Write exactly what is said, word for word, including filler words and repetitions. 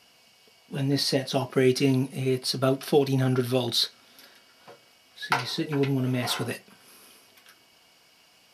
when this set's operating, it's about fourteen hundred volts, so you certainly wouldn't want to mess with it.